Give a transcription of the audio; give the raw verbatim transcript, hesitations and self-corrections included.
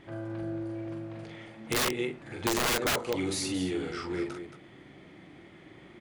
Et le deuxième accord qui est aussi joué